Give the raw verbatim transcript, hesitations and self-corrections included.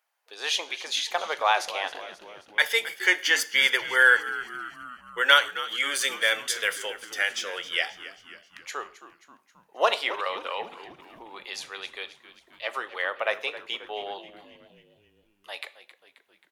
positioning because she's kind of a glass cannon. I think it could just be that we're we're not using them to their full potential yet. True. One hero, though, who is really good everywhere, but I think people like